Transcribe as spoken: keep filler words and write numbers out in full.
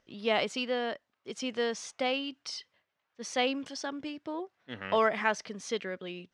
Yeah, it's either it's either stayed the same for some people, Mhm. or it has considerably